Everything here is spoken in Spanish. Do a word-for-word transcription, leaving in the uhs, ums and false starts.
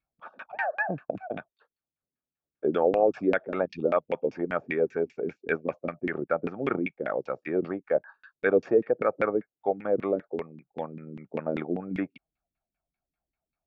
No, sí, acá la enchilada potosina sí es es es es bastante irritante, es muy rica, o sea, sí es rica, pero sí hay que tratar de comerla con con con algún líquido